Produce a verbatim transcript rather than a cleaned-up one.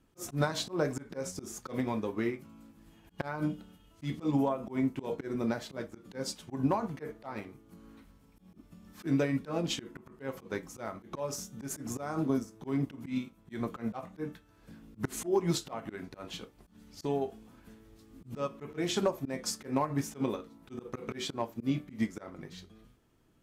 National exit test is coming on the way, and people who are going to appear in the national exit test would not get time in the internship to prepare for the exam, because this exam is going to be, you know, conducted before you start your internship. So the preparation of NEXT cannot be similar to the preparation of NEET P G examination.